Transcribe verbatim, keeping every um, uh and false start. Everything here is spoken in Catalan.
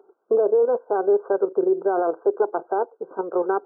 Gairebé s'ha d'ésser utilitzada al segle passat i s'enrunà